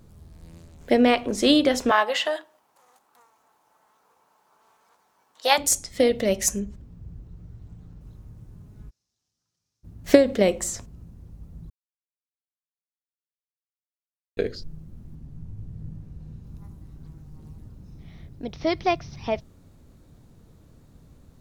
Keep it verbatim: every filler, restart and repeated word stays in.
Bemerken Sie das Magische? Jetzt Filplexen. Filplex. Filplex. Mit Filplex helfen